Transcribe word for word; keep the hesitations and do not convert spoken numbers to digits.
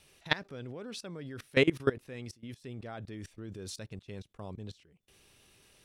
happened, what are some of your favorite things that you've seen God do through the Second Chance Prom ministry?